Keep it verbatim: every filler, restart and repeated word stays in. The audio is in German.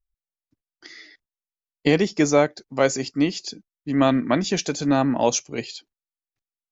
Ehrlich gesagt weiß ich nicht, wie man manche Städtenamen ausspricht.